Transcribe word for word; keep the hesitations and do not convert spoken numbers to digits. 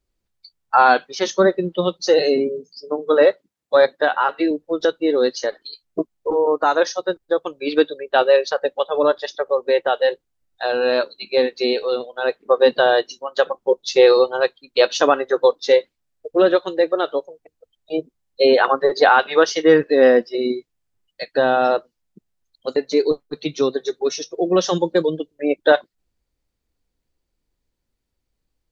আর বিশেষ করে কিন্তু হচ্ছে এই শ্রীমঙ্গলে কয়েকটা আদি উপজাতি রয়েছে আর কি। তো তাদের সাথে যখন মিশবে তুমি, তাদের সাথে কথা বলার চেষ্টা করবে, তাদের আর ওদিকের যে ও- ওনারা কিভাবে তা জীবনযাপন করছে, ওনারা কি ব্যবসা বাণিজ্য করছে, ওগুলো যখন দেখবে না, তখন কিন্তু তুমি এই আমাদের যে আদিবাসীদের আহ, যে একটা ওদের যে ঐতিহ্য, ওদের যে বৈশিষ্ট্য, ওগুলো সম্পর্কে বন্ধু তুমি একটা